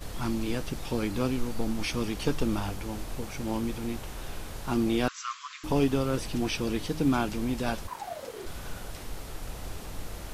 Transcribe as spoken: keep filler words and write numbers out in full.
امنیت پایداری رو با مشارکت مردم. خب شما میدونید امنیت زمانی پایدار است که مشارکت مردمی در